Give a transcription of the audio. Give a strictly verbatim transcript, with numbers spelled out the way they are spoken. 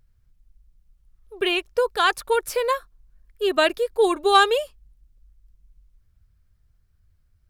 Break তো কাজ করছে না। এবার কী করবো আমি?